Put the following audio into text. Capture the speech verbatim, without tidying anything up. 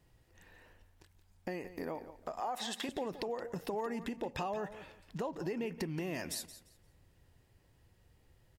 And, you know, officers, people in authority, people of power, they make demands.